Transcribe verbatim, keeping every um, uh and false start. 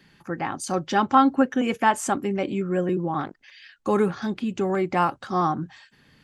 offer down. So jump on quickly if that's something that you really want. Go to hunky dory dot com.